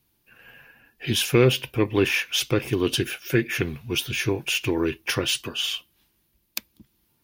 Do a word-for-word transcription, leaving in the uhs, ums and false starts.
His first publish speculative fiction was the short story "Trespass".